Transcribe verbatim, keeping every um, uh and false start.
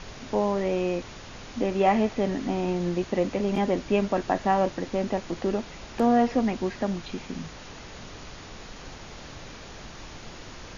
tipo de, de viajes en, en diferentes líneas del tiempo, al pasado, al presente, al futuro. Todo eso me gusta muchísimo.